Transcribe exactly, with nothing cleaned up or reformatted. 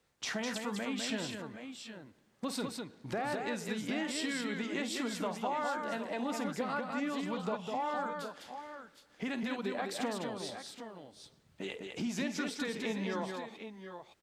Transformation. Transformation. Listen, listen, that, that is, is the, the issue. issue. The, the issue is the heart. And, and listen, listen God, God deals with the heart. heart. He doesn't deal with the externals. externals. He's, He's interested, interested in your heart.